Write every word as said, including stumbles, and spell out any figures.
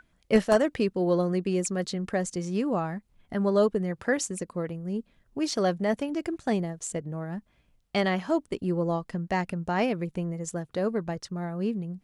If other people will only be as much impressed as you are, and will open their purses accordingly, we shall have nothing to complain of," said Nora, "and I hope that you will all come back and buy everything that is left over by tomorrow evening."